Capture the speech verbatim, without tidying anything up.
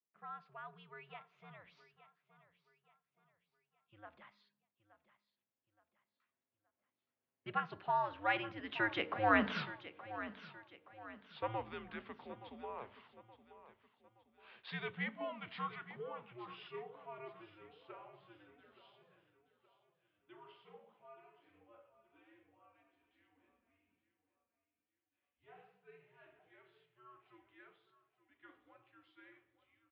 cross while we were yet sinners. He loved us. He loved us. He loved us. The Apostle Paul is writing to the church at Corinth. Some of them difficult to love. See, the people in the church at Corinth were so caught up in themselves and in their sin. They were so caught up in what they wanted to do and be. Yes, they had gifts, spiritual gifts, because once you're saved,